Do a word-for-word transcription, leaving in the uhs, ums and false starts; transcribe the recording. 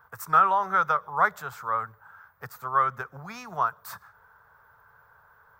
It's no longer the righteous road. It's the road that we want